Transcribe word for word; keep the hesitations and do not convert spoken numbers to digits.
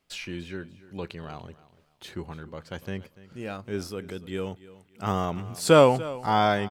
shoes, you're looking around like two hundred bucks, I think. Yeah, is a good deal. Um, so I